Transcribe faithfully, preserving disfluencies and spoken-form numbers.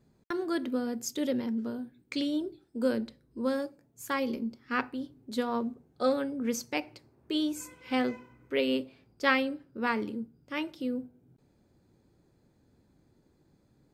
Some good words to remember: clean, good, work, silent, happy, job, earn, respect, peace, help, pray, time, value. Thank you.